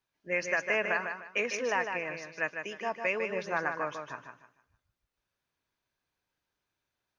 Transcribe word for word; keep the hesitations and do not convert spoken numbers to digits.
Des de terra és la que es practica a peu des de la costa.